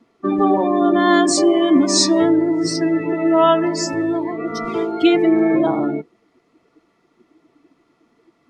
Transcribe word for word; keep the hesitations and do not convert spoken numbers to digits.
Born as innocence and glorious light, giving love